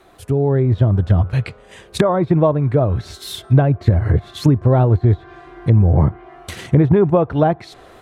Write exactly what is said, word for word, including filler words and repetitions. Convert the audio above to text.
stories on the topic. Stories involving ghosts, night terrors, sleep paralysis, and more. In his new book, Lex,